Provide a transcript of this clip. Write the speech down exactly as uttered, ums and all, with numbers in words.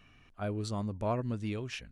I was on the bottom of the ocean.